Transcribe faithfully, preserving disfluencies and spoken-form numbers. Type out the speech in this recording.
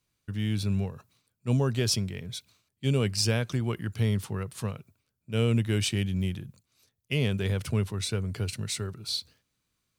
reviews, and more. No more guessing games. You'll know exactly what you're paying for up front. No negotiating needed. And they have twenty-four seven customer service.